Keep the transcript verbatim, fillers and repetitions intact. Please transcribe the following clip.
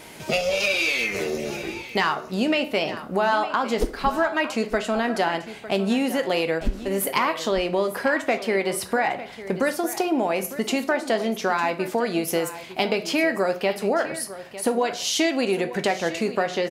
Now, you may think, well, I'll just cover up my toothbrush when I'm done and use it later, but this actually will encourage bacteria to spread. The bristles stay moist, the toothbrush doesn't dry before uses, and bacteria growth gets worse. So what should we do to protect our toothbrushes